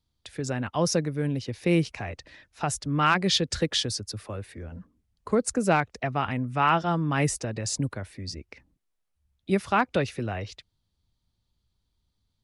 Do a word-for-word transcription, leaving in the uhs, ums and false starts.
für seine außergewöhnliche Fähigkeit, fast magische Trickschüsse zu vollführen. Kurz gesagt, er war ein wahrer Meister der Snookerphysik. Ihr fragt euch vielleicht,